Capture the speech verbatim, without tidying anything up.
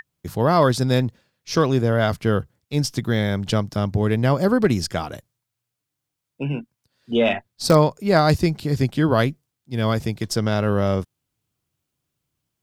twenty-four hours. And then shortly thereafter, Instagram jumped on board, and now everybody's got it. Mm-hmm. Yeah. So yeah, I think I think you're right. You know, I think it's a matter of